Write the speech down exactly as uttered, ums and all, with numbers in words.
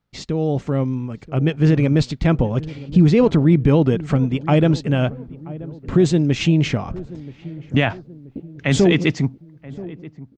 stole from like a, visiting a mystic temple. Like he was able to rebuild it from the items in a prison machine shop. Yeah, and so, it's it's. it's, it's